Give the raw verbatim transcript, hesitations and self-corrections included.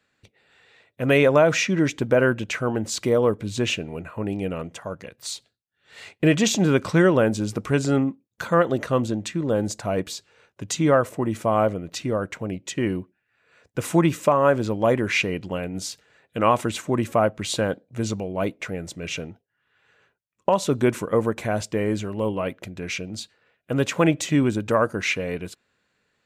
and they allow shooters to better determine scale or position when honing in on targets. In addition to the clear lenses, the Prism currently comes in two lens types, the T R forty-five and the T R twenty-two. The forty-five is a lighter shade lens and offers forty-five percent visible light transmission. Also good for overcast days or low light conditions, and the twenty-two is a darker shade.